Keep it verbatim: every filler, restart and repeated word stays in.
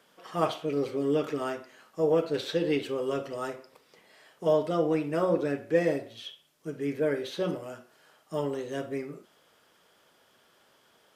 hospitals will look like or what the cities will look like, although we know that beds would be very similar, only there'll be